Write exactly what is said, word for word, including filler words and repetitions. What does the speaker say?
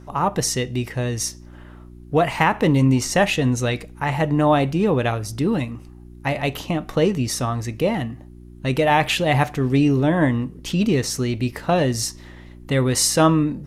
opposite, because what happened in these sessions, like, I had no idea what I was doing. I, I can't play these songs again. Like, it actually, I have to relearn tediously because there was some